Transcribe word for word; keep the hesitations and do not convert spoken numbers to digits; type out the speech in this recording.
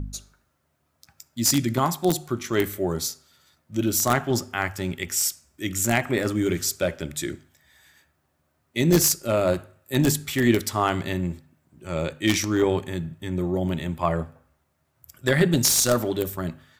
You see, the Gospels portray for us the disciples acting ex- exactly as we would expect them to. In this uh, in this period of time in uh, Israel and in, in the Roman Empire, there had been several different